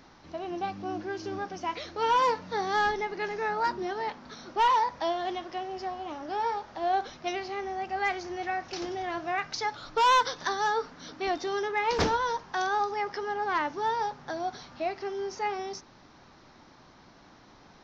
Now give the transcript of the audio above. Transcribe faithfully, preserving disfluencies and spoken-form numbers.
Step in the back room, cruise to the riverside. Whoa, oh, never gonna grow up, never. Whoa, oh, never gonna slow down. Whoa, oh, never shining like a light in the dark in the middle of a rock show. Whoa, oh, we were doing the rain. Whoa, oh, we were coming alive. Whoa, oh, here comes the sun.